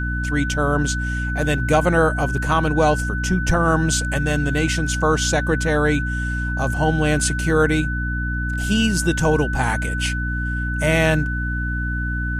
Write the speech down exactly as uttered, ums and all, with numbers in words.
three terms, and then governor of the Commonwealth for two terms, and then the nation's first Secretary of Homeland Security. He's the total package. And